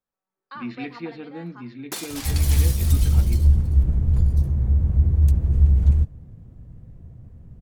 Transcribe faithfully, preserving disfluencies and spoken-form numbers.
Ah, beh, Dislexia zer den, berriro dislexia dutenek ere ez dute jakiten.